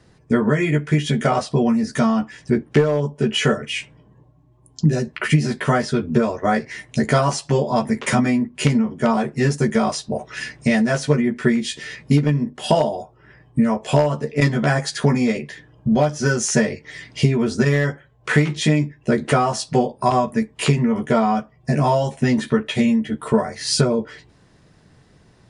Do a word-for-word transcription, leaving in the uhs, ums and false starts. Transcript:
They're ready to preach the gospel when he's gone, to build the church that Jesus Christ would build, right? The gospel of the coming kingdom of God is the gospel. And that's what he preached. Even Paul, you know, Paul at the end of Acts twenty-eight, what does it say? He was there preaching the gospel of the kingdom of God and all things pertaining to Christ. So